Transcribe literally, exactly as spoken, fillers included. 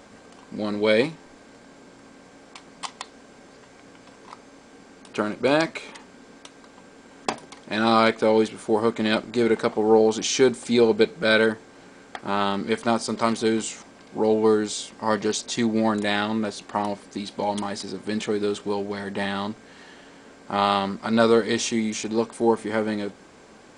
one way, turn it back, and I like to always, before hooking it up, give it a couple rolls. It should feel a bit better. Um, if not, sometimes those rollers are just too worn down. That's the problem with these ball mice, is eventually those will wear down. Um, another issue you should look for if you're having a